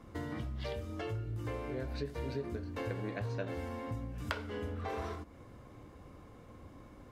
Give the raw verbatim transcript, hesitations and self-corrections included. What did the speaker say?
Ja, voorzichtig, voorzichtig. Ik heb het nu echt zelf.